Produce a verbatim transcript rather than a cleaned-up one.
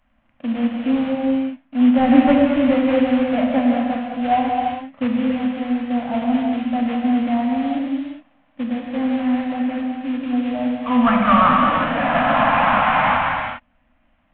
Dessus mencari solusi dari kegiatan manusia, kegiatan alam kita dengan jalan, kegiatan manusia. Oh my God.